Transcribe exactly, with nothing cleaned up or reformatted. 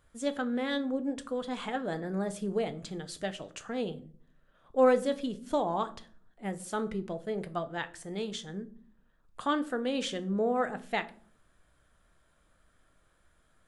as if a man wouldn't go to heaven unless he went in a special train, or as if he thought, as some people think about vaccination, confirmation more effective